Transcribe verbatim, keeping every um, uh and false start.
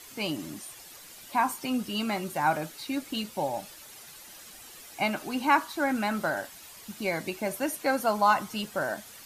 things, casting demons out of two people. And we have to remember here, because this goes a lot deeper